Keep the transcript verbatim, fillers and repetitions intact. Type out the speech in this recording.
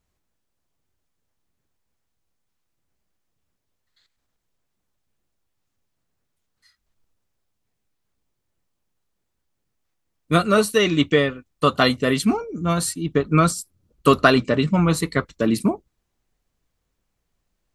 ¿No, no es del hipertotalitarismo? ¿No es hiper, no es totalitarismo en vez de capitalismo?